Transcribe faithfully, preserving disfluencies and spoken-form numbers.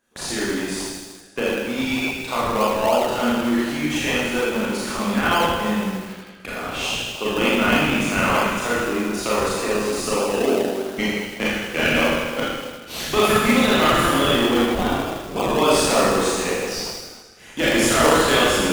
series that we talk about all the time. We were huge fans of it when it was coming out in, gosh, the late nineties now. It's hard to believe that Star Wars Tales is so old. I know. But for people that aren't familiar with what was Star Wars Tales? Yeah, Star Wars Tales